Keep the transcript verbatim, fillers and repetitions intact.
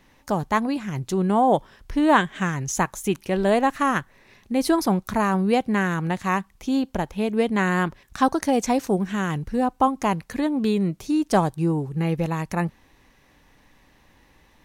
ก่อตั้งวิหารจูโน่เพื่อห่านศักดิ์สิทธิ์กันเลยล่ะค่ะในช่วงสงครามเวียดนามนะคะที่ประเทศเวียดนามเขาก็เคยใช้ฝูงห่านเพื่อป้องกันเครื่องบินที่จอดอยู่ในเวลากลาง